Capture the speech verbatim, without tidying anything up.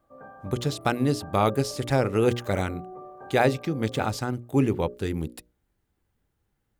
بہٕ چھس پننس باغس سٮ۪ٹھاہ رٲچھ کران کیازکہ مےٚ چھ آسان کُلۍ وۄپدٲومٕتۍ۔